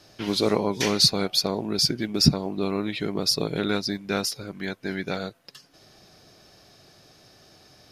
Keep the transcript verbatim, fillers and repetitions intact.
گزار آگاه صاحب سهام رسیدیم به سهامدارانی که به مسائل از این دست اهمیت نمیدهند.